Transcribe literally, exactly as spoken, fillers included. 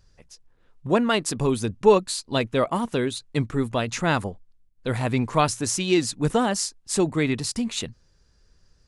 One might suppose that books, like their authors, improve by travel. Their having crossed the sea is, with us, so great a distinction.